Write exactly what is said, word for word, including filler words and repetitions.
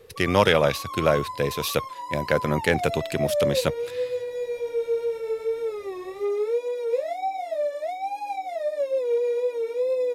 norjalaisessa kyläyhteisössä ihan käytännön kenttätutkimusta, missä